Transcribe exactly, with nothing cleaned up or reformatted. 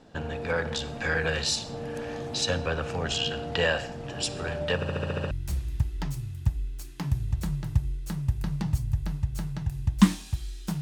In the gardens of paradise, sent by the forces of death to spread death.